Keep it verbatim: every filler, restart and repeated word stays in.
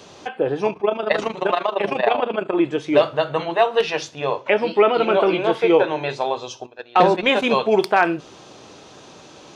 És un problema de, és un problema de, és un problema de mentalització. De, de, de model de gestió. És un problema I, de mentalització. I no, i no afecta només a les escombraries. El més important